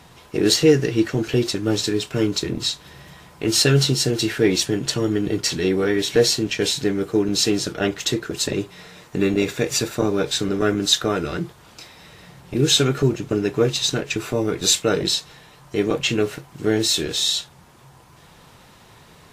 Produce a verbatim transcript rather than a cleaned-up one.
It was here that he completed most of his paintings. In seventeen seventy-three he spent time in Italy, where he was less interested in recording scenes of antiquity than in the effects of fireworks on the Roman skyline. He also recorded one of the greatest natural firework displays, the eruption of Vesuvius.